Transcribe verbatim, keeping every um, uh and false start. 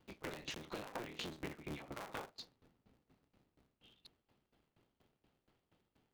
differential collaborations between your products.